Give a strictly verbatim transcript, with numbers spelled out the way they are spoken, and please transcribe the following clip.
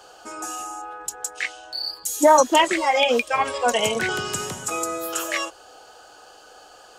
Yo, passing that A. Someone's go to A.